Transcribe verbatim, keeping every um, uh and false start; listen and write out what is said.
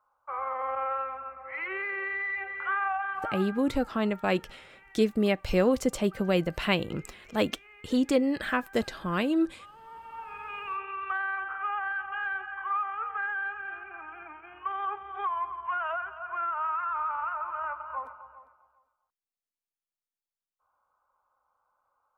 able to kind of like give me a pill to take away the pain. Like, he didn't have the time.